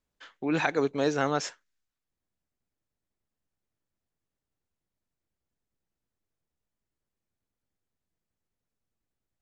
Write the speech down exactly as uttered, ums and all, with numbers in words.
قول حاجة بتميزها مثلا.